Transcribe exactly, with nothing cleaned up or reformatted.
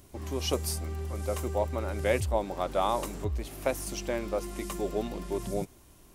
schützen. Und dafür braucht man ein Weltraumradar, um wirklich festzustellen, was fliegt worum und wo drohen.